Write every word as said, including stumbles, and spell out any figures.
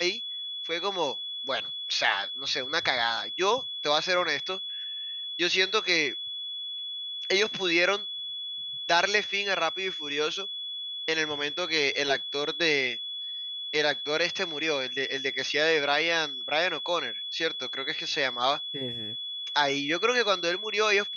ahí fue como, bueno, o sea, no sé, una cagada. Yo, te voy a ser honesto, yo siento que ellos pudieron darle fin a Rápido y Furioso en el momento que el actor de, el actor este murió, el de, el de que hacía de Brian, Brian O'Connor, ¿cierto? Creo que es que se llamaba. Sí, sí. Ahí yo creo que cuando él murió, ellos